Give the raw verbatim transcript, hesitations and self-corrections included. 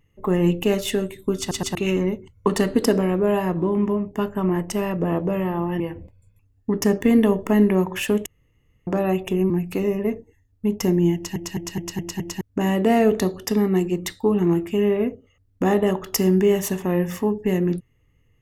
kuelekea chuo kikuu cha Chakele. Utapita barabara ya Bombo mpaka mataa ya barabara ya Walia. Utapenda upande wa kushoto barabara ya Kilima Makelele mita mia tatu. Baadaye utakutana na geti kuu la Makelele. Baada ya kutembea safari fupi ya mita